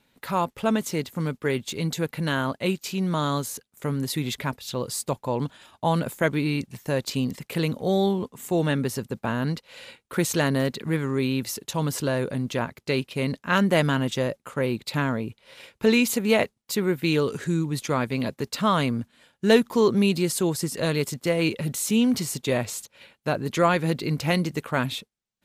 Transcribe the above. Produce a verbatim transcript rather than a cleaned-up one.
car plummeted from a bridge into a canal eighteen miles from the Swedish capital, Stockholm, on February the thirteenth, killing all four members of the band, Chris Leonard, River Reeves, Thomas Lowe and Jack Dakin, and their manager, Craig Tarry. Police have yet to reveal who was driving at the time. Local media sources earlier today had seemed to suggest that the driver had intended the crash